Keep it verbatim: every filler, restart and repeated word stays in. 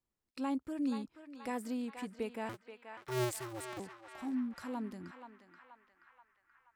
क्लाइन्टफोरनि गाज्रि फिडबेकआ आंनि साहसखौ खम खालामदों।